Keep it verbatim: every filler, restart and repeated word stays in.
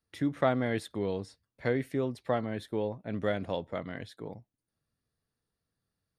two primary schools, Perry Fields Primary School and Brand Hall Primary School.